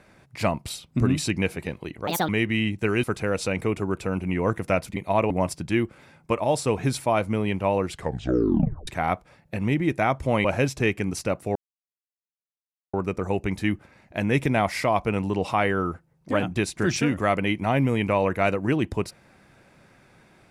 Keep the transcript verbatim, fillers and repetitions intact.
jumps pretty mm-hmm. significantly, right? So maybe there is for Tarasenko to return to New York if that's what Ottawa wants to do, but also his five million dollars comes cap, and maybe at that point has taken the step forward that they're hoping to, and they can now shop in a little higher yeah, rent district sure. too, grab an eight, nine million dollars guy that really puts